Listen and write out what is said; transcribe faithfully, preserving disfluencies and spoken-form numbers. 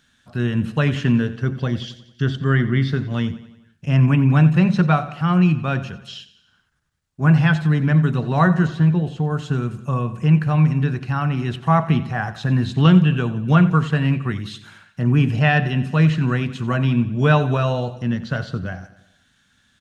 the inflation that took place just very recently. And when one thinks about county budgets, one has to remember the largest single source of, of income into the county is property tax, and is limited to one percent increase. And we've had inflation rates running well, well in excess of that.